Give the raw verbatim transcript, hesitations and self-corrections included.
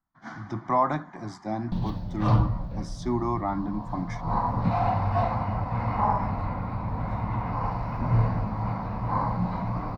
The product is then put through a pseudo-random function.